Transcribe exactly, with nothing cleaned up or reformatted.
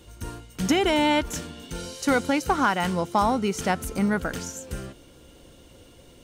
Did it! To replace the hot end, we'll follow these steps in reverse.